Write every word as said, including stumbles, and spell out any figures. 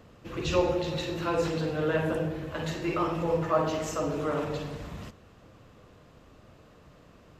which opened in two thousand eleven, and to the ongoing projects on the ground.